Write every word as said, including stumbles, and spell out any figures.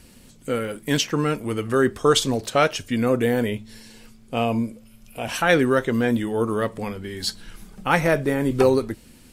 uh, instrument with a very personal touch. If you know Danny, um, I highly recommend you order up one of these. I had Danny build it